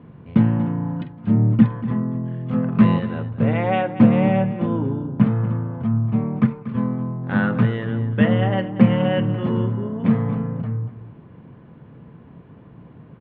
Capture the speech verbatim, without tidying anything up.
I'm in a bad, bad mood. I'm in a bad, bad mood.